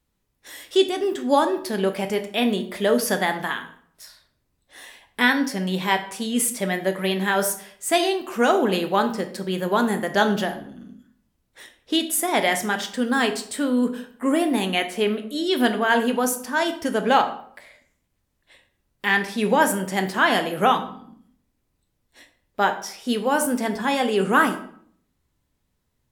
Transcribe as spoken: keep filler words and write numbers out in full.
He didn't want to look at it any closer than that. Anthony had teased him in the greenhouse, saying Crowley wanted to be the one in the dungeon. He'd said as much tonight too, grinning at him even while he was tied to the block. And he wasn't entirely wrong. But he wasn't entirely right.